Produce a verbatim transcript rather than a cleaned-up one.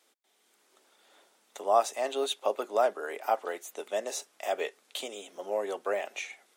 The Los Angeles Public Library operates the Venice Abbott Kinney Memorial Branch.